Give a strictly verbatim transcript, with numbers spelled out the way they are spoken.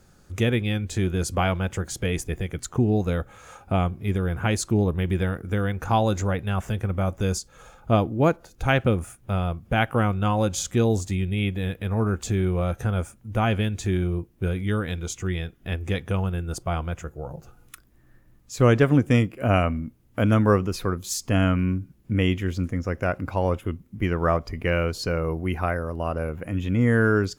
getting into this biometric space. They think it's cool. They're um, either in high school or maybe they're they're in college right now thinking about this. Uh, what type of uh, background, knowledge, skills do you need in, in order to uh, kind of dive into uh, your industry and, and get going in this biometric world? So I definitely think um, a number of the sort of STEM majors and things like that in college would be the route to go. So we hire a lot of engineers,